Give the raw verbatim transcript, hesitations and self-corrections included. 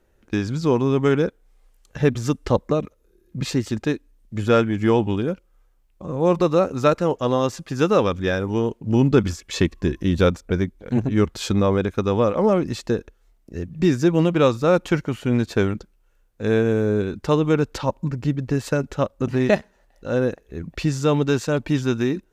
Biz orada da böyle hep zıt tatlar bir şekilde güzel bir yol buluyor. Orada da zaten ananaslı pizza da var. Yani bu bunu da biz bir şekilde icat etmedik. Yurt dışında, Amerika'da var ama işte e, biz de bunu biraz daha Türk usulüne çevirdik. E, tadı böyle tatlı gibi desen tatlı değil. Yani pizza mı desen pizza değil.